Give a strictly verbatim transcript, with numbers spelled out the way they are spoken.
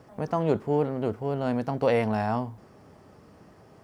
ไม่ต้องหยุดพูดหยุดพูดเลยไม่ต้องตัวเองแล้ว